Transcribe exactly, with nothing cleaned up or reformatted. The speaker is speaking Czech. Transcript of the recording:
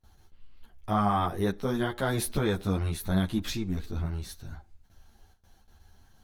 A je to nějaká historie toho místa, nějaký příběh toho místa.